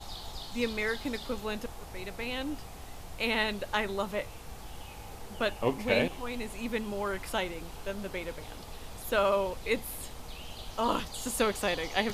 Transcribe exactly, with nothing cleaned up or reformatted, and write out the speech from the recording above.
the American equivalent of the Beta Band, and I love it. But okay. Waypoint is even more exciting than the Beta Band. So it's, oh, it's just so exciting. I have